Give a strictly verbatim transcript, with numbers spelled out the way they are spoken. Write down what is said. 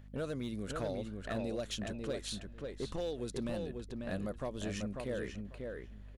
Another meeting was, Another called, meeting was called, and the election, and took, the place. election took place. A poll was, a demanded, poll was demanded, and my proposition, and my proposition carried. carried.